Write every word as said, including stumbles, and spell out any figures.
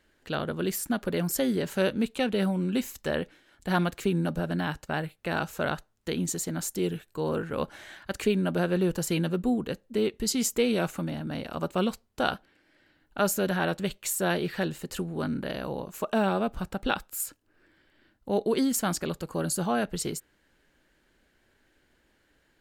glad av att lyssna på det hon säger. För mycket av det hon lyfter, det här med att kvinnor behöver nätverka för att inse sina styrkor och att kvinnor behöver luta sig in över bordet. Det är precis det jag får med mig av att vara Lotta. Alltså det här att växa i självförtroende och få öva på att ta plats. Och, och i Svenska Lottakåren så har jag precis